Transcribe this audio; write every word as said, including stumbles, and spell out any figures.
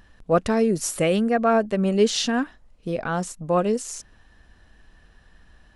"What are you saying about the militia?" he asked Boris.